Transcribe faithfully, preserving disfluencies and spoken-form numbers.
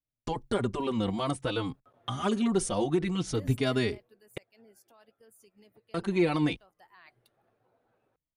തൊട്ടടുത്തുള്ള നിർമ്മാണ സ്ഥലം ആളുകളുടെ സൗകര്യങ്ങൾ ശ്രദ്ധിക്കാതെ ആക്കുകയാണെന്നേ.